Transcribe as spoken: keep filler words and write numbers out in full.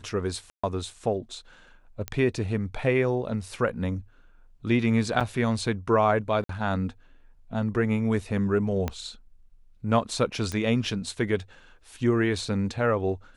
of his father's faults, appeared to him pale and threatening, leading his affianced bride by the hand, and bringing with him remorse, not such as the ancients figured, furious and terrible,